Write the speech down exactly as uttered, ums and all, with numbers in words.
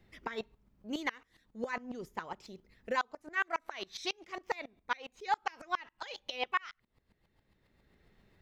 ไปนี่นะวันหยุดเสาร์อาทิตย์เราก็จะนั่งรถไฟชินคันเซ็นไปเที่ยวต่างจังหวัดเอ้ยเก๋ปะ